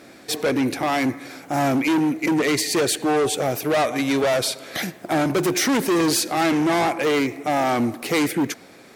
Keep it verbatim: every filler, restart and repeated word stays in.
spending time um, in, in the A C C S schools uh, throughout the U S Um, but the truth is, I'm not a um, K through twelve